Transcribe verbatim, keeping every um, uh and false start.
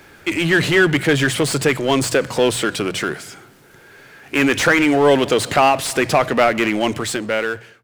You're here because you're supposed to take one step closer to the truth. In the training world with those cops, they talk about getting one percent better.